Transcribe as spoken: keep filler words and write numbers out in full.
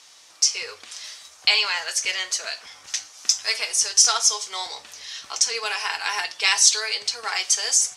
too. Anyway, let's get into it. Okay, so it starts off normal. I'll tell you what I had. I had gastroenteritis,